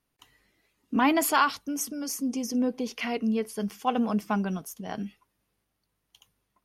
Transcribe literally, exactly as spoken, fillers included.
Meines Erachtens müssen diese Möglichkeiten jetzt in vollem Umfang genutzt werden.